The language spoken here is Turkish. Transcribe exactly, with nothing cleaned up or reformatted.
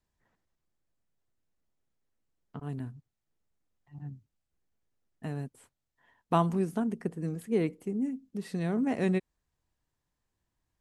Aynen. Evet. Evet. Ben bu yüzden dikkat edilmesi gerektiğini düşünüyorum ve öneriyorum.